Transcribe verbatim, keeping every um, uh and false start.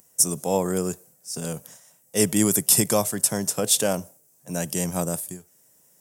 of the ball, really. So A B with a kickoff return touchdown in that game. How'd that feel?